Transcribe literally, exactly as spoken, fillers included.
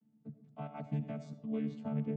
I, I think that's the way he's trying to get